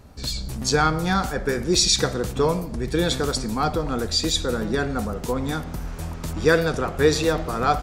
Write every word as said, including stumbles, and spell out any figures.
Τζάμια, επενδύσεις καθρεπτών, βιτρίνες καταστημάτων, αλεξίσφαιρα, γυάλινα μπαλκόνια, γυάλινα τραπέζια, παράθυρα.